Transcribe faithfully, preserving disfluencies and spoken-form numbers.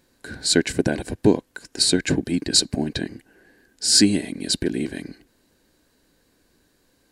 Search for that of a book. The search will be disappointing. Seeing is believing.